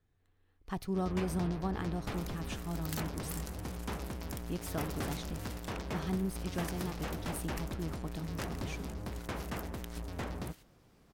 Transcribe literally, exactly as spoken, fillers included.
پتو را روی زانوان انداخت و کفش‌ها را می‌بوسد. یک سال گذشته و هنوز اجازه نداده کسی پتوی خودم رو شده.